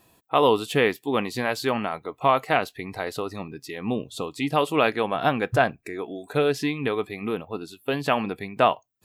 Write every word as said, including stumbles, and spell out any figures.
Hello， 我是 Chase， 不管你现在是用哪个 Podcast 平台收听我们的节目，手机掏出来给我们按个赞，给个五颗星，留个评论，或者是分享我们的频道。